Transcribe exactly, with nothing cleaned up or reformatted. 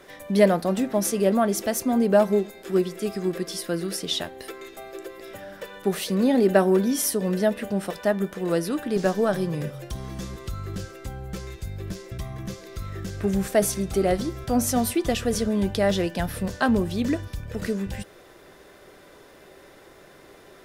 Bien entendu, pensez également à l'espacement des barreaux pour éviter que vos petits oiseaux s'échappent. Pour finir, les barreaux lisses seront bien plus confortables pour l'oiseau que les barreaux à rainures. Pour vous faciliter la vie, pensez ensuite à choisir une cage avec un fond amovible pour que vous puissiez